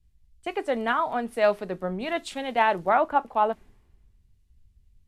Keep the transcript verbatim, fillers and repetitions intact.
Tickets are now on sale for the Bermuda Trinidad World Cup qualifier.